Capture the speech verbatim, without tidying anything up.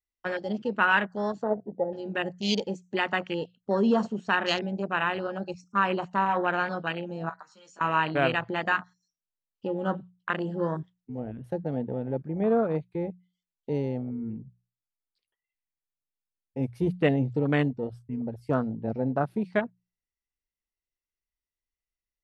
Cuando tenés que pagar cosas y cuando invertir es plata que podías usar realmente para algo, no que es, ay, la estaba guardando para irme de vacaciones a Bali, Claro. era plata que uno arriesgó. Bueno, exactamente. Bueno, lo primero es que em, existen instrumentos de inversión de renta fija